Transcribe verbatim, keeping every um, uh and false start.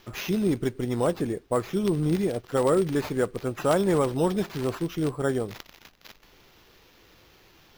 Общины и предприниматели повсюду в мире открывают для себя потенциальные возможности засушливых районов.